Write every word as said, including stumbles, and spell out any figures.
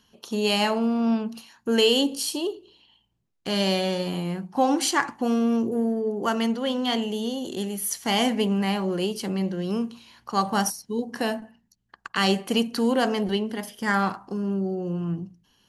que é um leite é, com, chá, com o amendoim ali, eles fervem, né, o leite, amendoim, colocam açúcar, aí tritura o amendoim para ficar um